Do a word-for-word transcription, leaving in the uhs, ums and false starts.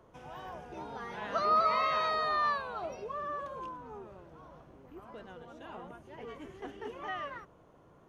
He's putting on a show.